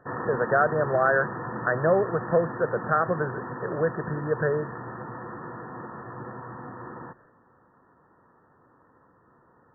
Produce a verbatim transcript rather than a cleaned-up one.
is a goddamn liar. I know it was posted at the top of his Wikipedia page.